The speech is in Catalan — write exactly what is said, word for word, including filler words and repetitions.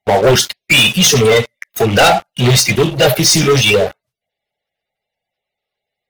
August Pi i Sunyer fundà l'Institut de Fisiologia.